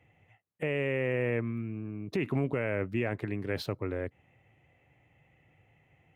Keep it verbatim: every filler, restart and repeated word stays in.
Ehm, sì, comunque via anche l'ingresso a quelle